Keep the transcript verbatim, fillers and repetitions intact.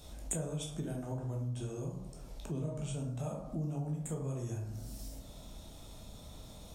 Cada aspirant a urbanitzador podrà presentar una única variant.